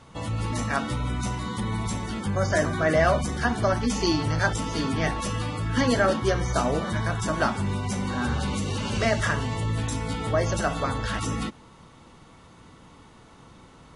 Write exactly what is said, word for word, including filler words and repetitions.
นะครับพอใส่ลงไปแล้วขั้นตอนที่สี่นะครับสี่เนี่ยให้เราเตรียมเสานะครับสำหรับแม่พันธุ์ไว้สำหรับวางไข่